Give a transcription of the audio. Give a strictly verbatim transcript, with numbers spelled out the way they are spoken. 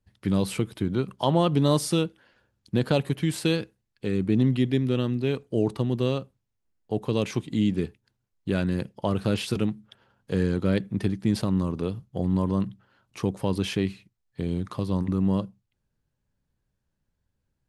Binası çok kötüydü. Ama binası ne kadar kötüyse e, benim girdiğim dönemde ortamı da o kadar çok iyiydi. Yani arkadaşlarım e, gayet nitelikli insanlardı. Onlardan çok fazla şey e, kazandığıma